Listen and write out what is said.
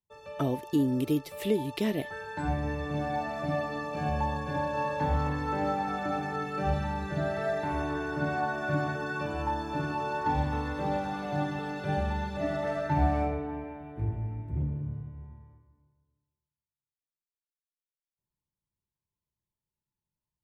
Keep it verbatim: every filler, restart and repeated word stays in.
av Ingrid Flygare.